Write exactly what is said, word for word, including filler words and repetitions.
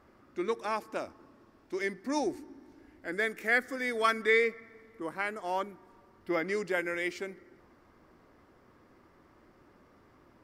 to look after, to improve, and then carefully one day to hand on to a new generation